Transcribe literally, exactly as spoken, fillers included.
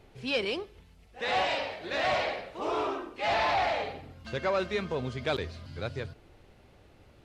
¿Fieren? Telefunken. Se acaba el tiempo, musicales. Gracias.